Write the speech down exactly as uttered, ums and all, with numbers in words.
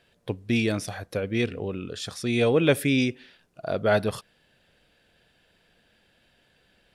طبيا صح التعبير أو الشخصية، ولا في بعد